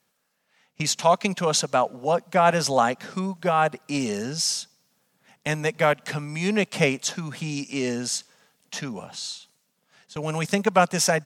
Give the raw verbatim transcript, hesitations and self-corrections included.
He's talking to us about what God is like, who God is, and that God communicates who he is to us. So when we think about this idea